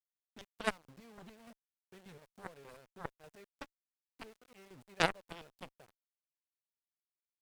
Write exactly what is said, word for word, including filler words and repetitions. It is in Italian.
il tram di Udine veniva fuori dalla sua casetta e, e girava per la città.